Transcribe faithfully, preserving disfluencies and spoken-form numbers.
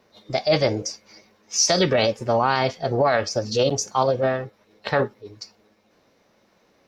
The event celebrates the life and works of James Oliver Curwood.